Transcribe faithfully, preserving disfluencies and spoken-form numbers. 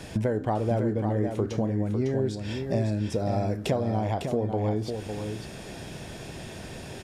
I'm very proud of that. We've been married for twenty-one years, and uh, Kelly and I have four boys.